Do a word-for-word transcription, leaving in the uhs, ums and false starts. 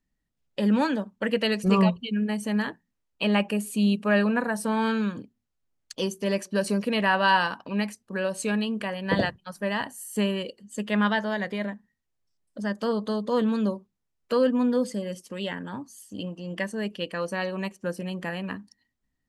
el mundo, porque te lo explicaban No. en una escena en la que si por alguna razón este, la explosión generaba una explosión en cadena en la atmósfera, se, se quemaba toda la Tierra. O sea, todo, todo, todo el mundo. Todo el mundo se destruía, ¿no? Si- En, en caso de que causara alguna explosión en cadena.